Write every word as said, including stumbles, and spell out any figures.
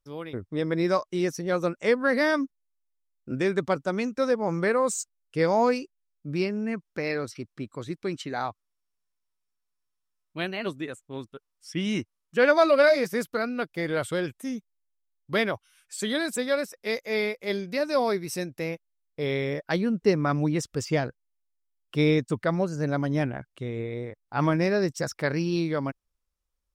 Morning. Bienvenido. Y el señor Don Abraham del Departamento de Bomberos, que hoy viene, pero si picosito enchilado. Buenos días. Sí, yo lo voy a lograr y estoy esperando a que la suelte. Bueno, señores y señores, eh, eh, el día de hoy, Vicente, eh, hay un tema muy especial que tocamos desde la mañana, que a manera de chascarrillo, a manera